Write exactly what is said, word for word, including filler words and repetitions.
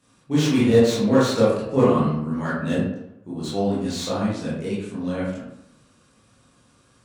Wish we had some more stuff to put on him, remarked Ned, who was holding his sides and ached from laughter.